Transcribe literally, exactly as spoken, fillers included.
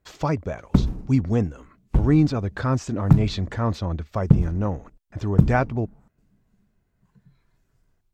fight battles, we win them. Marines are the constant our nation counts on to fight the unknown, and through adaptable